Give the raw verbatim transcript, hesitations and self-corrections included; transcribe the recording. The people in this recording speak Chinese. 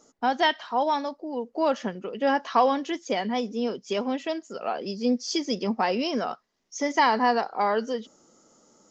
然后在逃亡的过过程中，就他逃亡之前，他已经有结婚生子了，已经妻子已经怀孕了，生下了他的儿子。